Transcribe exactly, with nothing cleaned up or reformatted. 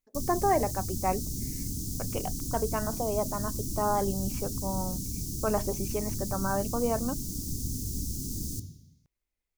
no tanto de la capital, porque la capital no se veía tan afectada al inicio con, con las decisiones que tomaba el gobierno,